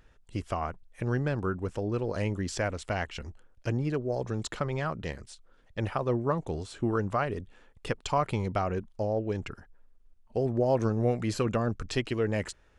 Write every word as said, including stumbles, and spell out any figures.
he thought, and remembered with a little angry satisfaction Anita Waldron's coming out dance, and how the Runkles who were invited kept talking about it all winter. Old Waldron won't be so darn particular next.